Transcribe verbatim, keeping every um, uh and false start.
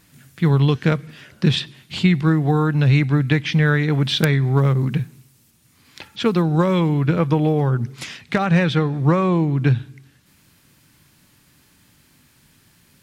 If you were to look up this Hebrew word in the Hebrew dictionary, it would say road. So the road of the Lord. God has a road